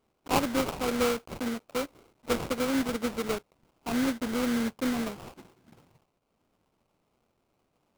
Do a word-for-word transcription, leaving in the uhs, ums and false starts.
Ар бир шайлоо сыйынтыгы текшерүүнү жүргүзүлөт. Аны билүү мүмкүн эмес.